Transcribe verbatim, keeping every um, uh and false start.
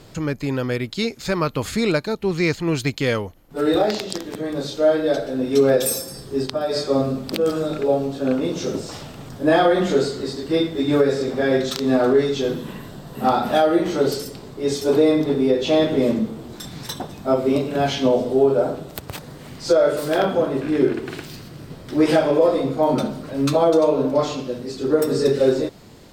με την Αμερική θεματοφύλακα του διεθνούς δικαίου. The relationship between Australia and the U S is based on permanent long-term interests. And our interest is to keep the U S engaged in our region. Uh, our interest is for them to be a champion of the international order. So from our point of view, we have a lot in common, and my role in Washington is to represent those interests.